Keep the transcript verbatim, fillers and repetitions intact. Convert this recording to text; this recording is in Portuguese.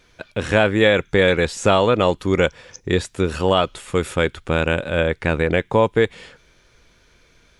Javier Pérez Sala. Na altura, este relato foi feito para a Cadena COPE.